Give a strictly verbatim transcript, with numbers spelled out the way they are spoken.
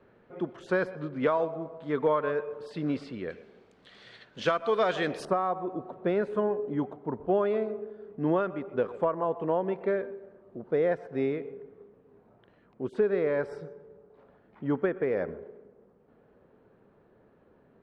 do processo de diálogo que agora se inicia. Já toda a gente sabe o que pensam e o que propõem no âmbito da reforma autonómica o P S D, o C D S e o P P M.